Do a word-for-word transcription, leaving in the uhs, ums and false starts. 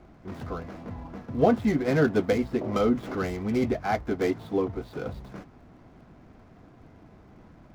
screen. Once you've entered the basic mode screen, we need to activate Slope Assist.